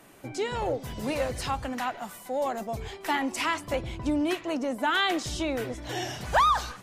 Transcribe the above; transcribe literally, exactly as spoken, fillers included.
Do. We are talking about affordable, fantastic, uniquely designed shoes.